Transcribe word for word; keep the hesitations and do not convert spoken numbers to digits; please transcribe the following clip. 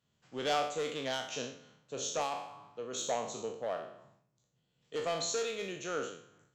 without taking action to stop the responsible party. If I'm sitting in New Jersey